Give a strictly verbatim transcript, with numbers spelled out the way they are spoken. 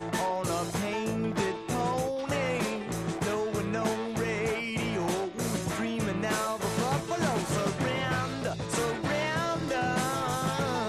on a painted pony, knowing no radio, dreaming of a buffalo. Surrender, surrender.